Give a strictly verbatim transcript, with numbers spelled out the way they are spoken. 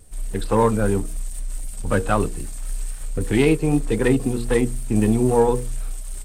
extraordinary vitality. But creating a great new state in the new world